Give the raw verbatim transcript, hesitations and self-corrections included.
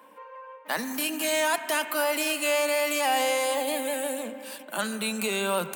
Nandinge atakoligerelia e Nandinge